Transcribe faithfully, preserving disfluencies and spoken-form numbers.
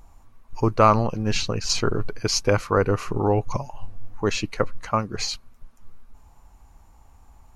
O'Donnell initially served as staff writer for "Roll Call", where she covered Congress.